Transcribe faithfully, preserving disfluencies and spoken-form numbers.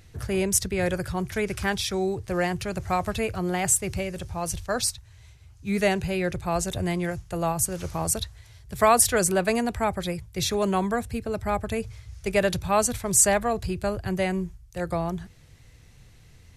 claims to be out of the country, they can't show the renter the property unless they pay the deposit first. You then pay your deposit and then you're at the loss of the deposit. The fraudster is living in the property. They show a number of people the property. They get a deposit from several people and then they're gone.